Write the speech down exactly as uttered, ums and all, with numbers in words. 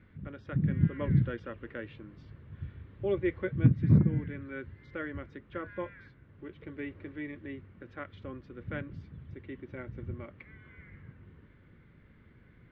and a second for multi-dose applications. All of the equipment is stored in the Stereomatic jab box, which can be conveniently attached onto the fence to keep it out of the muck.